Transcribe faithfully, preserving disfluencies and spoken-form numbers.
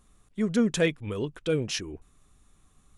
You do take milk, don't you?